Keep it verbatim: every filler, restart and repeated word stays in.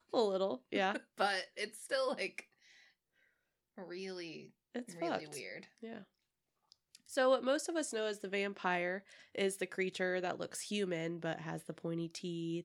A little, yeah. But it's still, like, really, it's really fucked. Weird. Yeah. So what most of us know as the vampire is the creature that looks human but has the pointy teeth